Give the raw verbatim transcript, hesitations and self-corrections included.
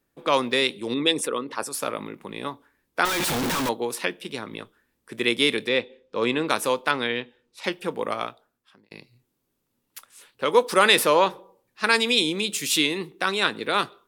가운데 용맹스러운 다섯 사람을 보내어 땅을 정탐하고 살피게 하며 그들에게 이르되 너희는 가서 땅을 살펴보라 하매. 결국 불안해서 하나님이 이미 주신 땅이 아니라